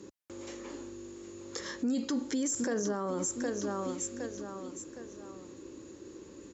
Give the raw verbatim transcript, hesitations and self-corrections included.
Не тупи, сказала, сказала, сказала, сказала.